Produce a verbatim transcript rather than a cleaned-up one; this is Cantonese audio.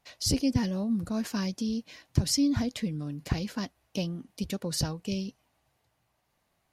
司機大佬唔該快啲，頭先喺屯門啟發徑跌左部手機